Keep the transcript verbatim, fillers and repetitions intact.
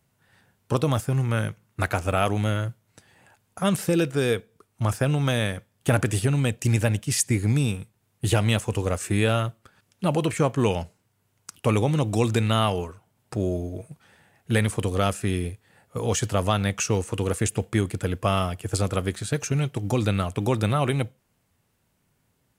Πρώτα μαθαίνουμε να καδράρουμε. Αν θέλετε, μαθαίνουμε και να πετυχαίνουμε την ιδανική στιγμή για μια φωτογραφία. Να πω το πιο απλό. Το λεγόμενο golden hour που λένε οι φωτογράφοι όσοι τραβάνε έξω φωτογραφίες τοπίου και τα λοιπά και θες να τραβήξεις έξω είναι το golden hour. Το golden hour είναι